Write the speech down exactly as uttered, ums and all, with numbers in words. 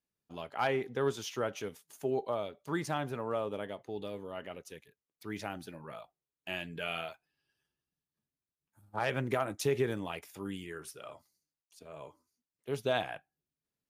luck. I there was a stretch of four, uh, three times in a row that I got pulled over. I got a ticket three times in a row, and uh, I haven't gotten a ticket in like three years though. So there's that.